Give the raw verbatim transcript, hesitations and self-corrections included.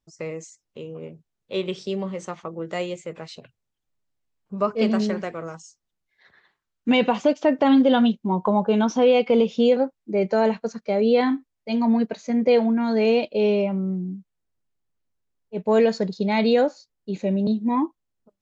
Entonces, eh, elegimos esa facultad y ese taller. ¿Vos qué taller te acordás? Me pasó exactamente lo mismo, como que no sabía qué elegir de todas las cosas que había. Tengo muy presente uno de, eh, de pueblos originarios y feminismo,